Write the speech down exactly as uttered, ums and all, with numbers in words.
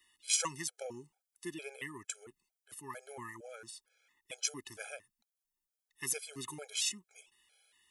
He strung his bow, fitted an arrow to it, before I knew where I was, and drew it to the head, as if he was going to shoot me.